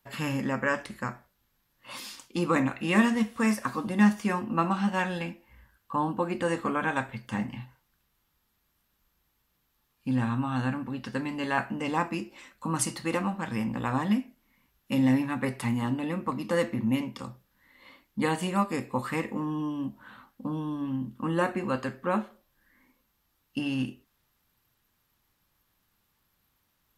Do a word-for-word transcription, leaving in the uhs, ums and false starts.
que la práctica. Y bueno, y ahora después, a continuación, vamos a darle con un poquito de color a las pestañas. Y la vamos a dar un poquito también de, la, de lápiz, como si estuviéramos barriéndola, ¿vale? En la misma pestaña, dándole un poquito de pigmento. Yo os digo que coger un, un, un lápiz waterproof y